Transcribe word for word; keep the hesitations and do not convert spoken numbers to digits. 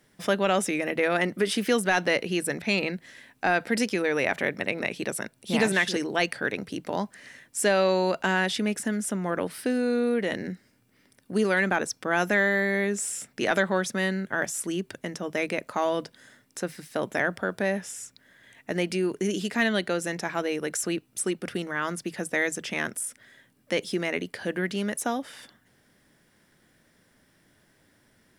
Like, what else are you going to do? And but she feels bad that he's in pain, uh, particularly after admitting that he doesn't he yeah, doesn't she, actually like hurting people. So uh, she makes him some mortal food, and we learn about his brothers. The other horsemen are asleep until they get called to fulfill their purpose. And they do, he kind of like goes into how they like sleep, sleep between rounds because there is a chance that humanity could redeem itself.